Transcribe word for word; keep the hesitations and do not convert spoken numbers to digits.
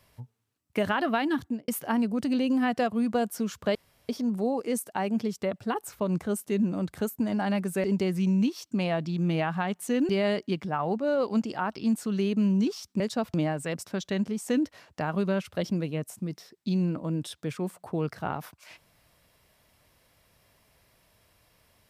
Gerade Weihnachten ist eine gute Gelegenheit, darüber zu sprechen. Wo ist eigentlich der Platz von Christinnen und Christen in einer Gesellschaft, in der sie nicht mehr die Mehrheit sind, in der ihr Glaube und die Art, ihn zu leben, nicht Gesellschaft mehr selbstverständlich sind? Darüber sprechen wir jetzt mit Ihnen und Bischof Kohlgraf.